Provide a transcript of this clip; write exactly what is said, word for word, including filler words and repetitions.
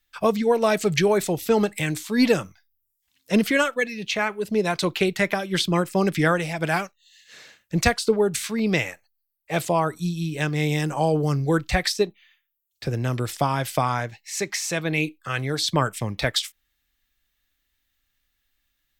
of your life of joy, fulfillment, and freedom. And if you're not ready to chat with me, that's okay. Take out your smartphone if you already have it out and text the word Freeman, F R E E M A N, all one word. Text it to the number five five six seven eight on your smartphone. Text